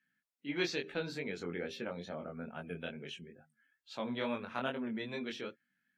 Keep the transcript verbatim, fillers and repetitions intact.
이것에 편승해서 우리가 신앙생활하면 안 된다는 것입니다. 성경은 하나님을 믿는 것이